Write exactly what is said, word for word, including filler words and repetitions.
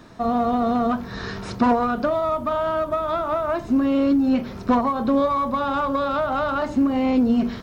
Сподобалась мені, сподобалась мені.